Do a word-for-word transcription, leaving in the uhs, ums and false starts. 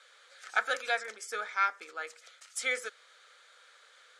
I feel like you guys are going to be so happy. Like, tears of...